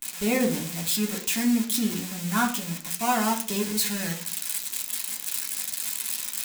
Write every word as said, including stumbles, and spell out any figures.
Barely had Hubert turned the key when knocking at the far-off gate was heard.